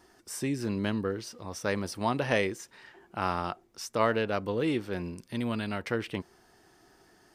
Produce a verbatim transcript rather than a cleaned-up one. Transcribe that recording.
seasoned members, I'll say Miss Wanda Hayes, uh, started, I believe, and anyone in our church can